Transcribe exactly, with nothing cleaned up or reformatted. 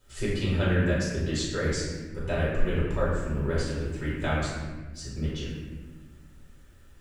fifteen hundred, that's the disgrace, but that I put it apart from the rest of the three thousand, said Mitchum.